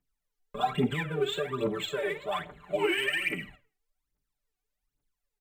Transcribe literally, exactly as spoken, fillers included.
I can give them a signal that we're safe, like, wait!